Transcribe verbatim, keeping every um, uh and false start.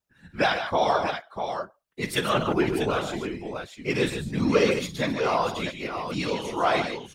That car, that car, it's an unbelievable S U V. It is a new age technology. It feels right.